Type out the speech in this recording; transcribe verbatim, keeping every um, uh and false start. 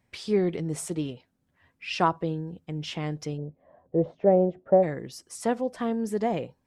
appeared in the city, shopping and chanting their strange prayers several times a day.